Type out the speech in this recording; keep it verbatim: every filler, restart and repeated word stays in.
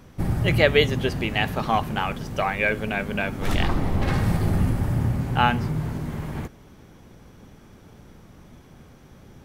Okay, these have just been there for half an hour, just dying over and over and over again. And